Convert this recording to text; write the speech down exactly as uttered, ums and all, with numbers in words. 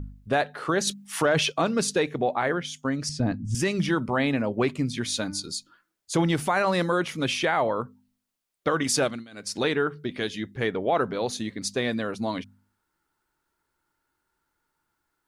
That crisp, fresh, unmistakable Irish Spring scent zings your brain and awakens your senses. So when you finally emerge from the shower thirty-seven minutes later, because you pay the water bill so you can stay in there as long as